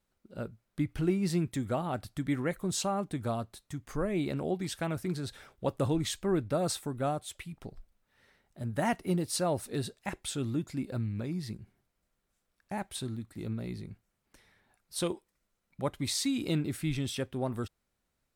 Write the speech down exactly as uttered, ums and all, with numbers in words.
uh, be pleasing to God, to be reconciled to God, to pray, and all these kind of things is what the Holy Spirit does for God's people. And that in itself is absolutely amazing. Absolutely amazing. So what we see in Ephesians chapter one verse